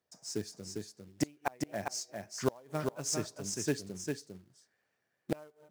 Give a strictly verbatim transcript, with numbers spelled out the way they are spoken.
system, system, D A S S, driver assistance systems.